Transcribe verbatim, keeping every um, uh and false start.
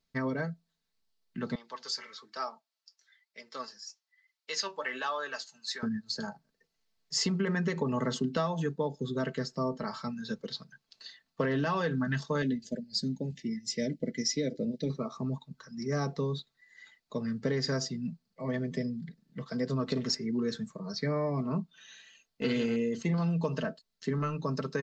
ahora lo que me importa es el resultado. Entonces, eso por el lado de las funciones, o sea, simplemente con los resultados yo puedo juzgar que ha estado trabajando esa persona. Por el lado del manejo de la información confidencial, porque es cierto, nosotros trabajamos con candidatos, con empresas, y obviamente los candidatos no quieren que se divulgue su información, ¿no? Eh, firman un contrato, firman un contrato